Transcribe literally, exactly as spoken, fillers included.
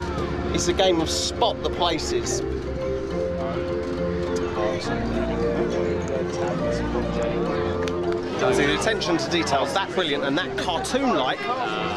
It's a game of spot the places. So the attention to detail is that brilliant and that cartoon-like.